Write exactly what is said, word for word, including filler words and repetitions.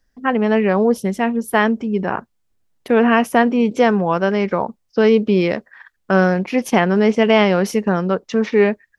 它里面的人物形象是 三 D 的，就是它 三 D 建模的那种，所以比嗯之前的那些恋爱游戏可能都就是